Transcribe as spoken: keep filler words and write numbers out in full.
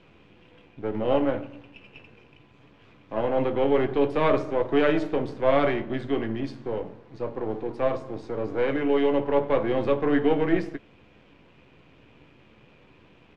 demone, a on onda govori to carstvo, ako ja istom stvari izgonim isto, zapravo to carstvo se razdelilo i ono propade i on zapravo i govori istinu.